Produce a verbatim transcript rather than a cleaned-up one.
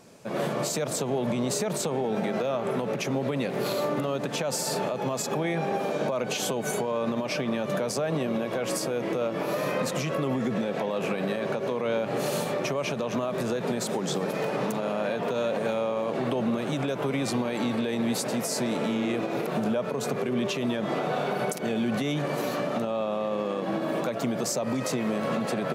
Сердце Волги не сердце Волги, да, но почему бы нет. Но это час от Москвы, пара часов на машине от Казани. Мне кажется, это исключительно выгодное положение, которое Чувашия должна обязательно использовать. Это удобно и для туризма, и для инвестиций, и для просто привлечения людей какими-то событиями на территории.